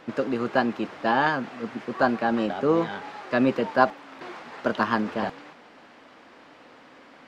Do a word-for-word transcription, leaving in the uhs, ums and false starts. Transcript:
Untuk di hutan kita, hutan kami itu kami tetap pertahankan.